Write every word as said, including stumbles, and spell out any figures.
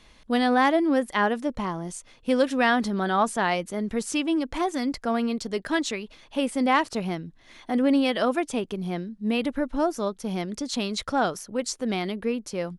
When Aladdin was out of the palace, he looked round him on all sides, and perceiving a peasant going into the country, hastened after him, and when he had overtaken him, made a proposal to him to change clothes, which the man agreed to.